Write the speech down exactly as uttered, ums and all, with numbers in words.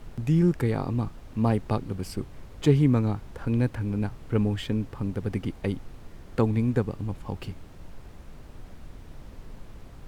ꯗꯤꯜ ꯀꯌꯥ ꯑꯃ ꯃꯥꯏ ꯄꯥꯛꯂꯕꯁꯨ ꯆꯍꯤ ꯃꯉꯥ ꯊꯪꯅ-ꯊꯪꯅꯅ ꯄ꯭ꯔꯃꯣꯁꯟ ꯐꯪꯗꯕꯗꯒꯤ ꯑꯩ ꯇꯧꯅꯤꯡꯗꯕ ꯑꯃ ꯐꯥꯎꯈꯤ꯫